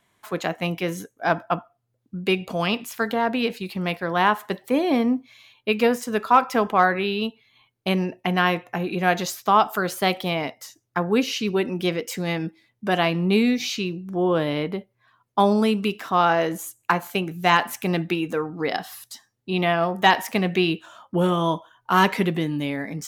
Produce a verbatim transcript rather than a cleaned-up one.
which I think is a, a big points for Gabby if you can make her laugh. But then it goes to the cocktail party, and and I, I you know I just thought for a second, I wish she wouldn't give it to him, but I knew she would, only because I think that's going to be the rift. You know, that's going to be, well, I could have been there. And